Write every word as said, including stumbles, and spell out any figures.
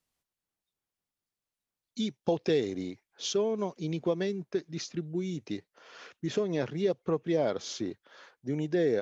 I poteri sono iniquamente distribuiti. Bisogna riappropriarsi di un'idea